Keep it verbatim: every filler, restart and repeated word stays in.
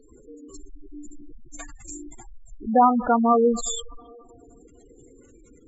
Данка, малыш.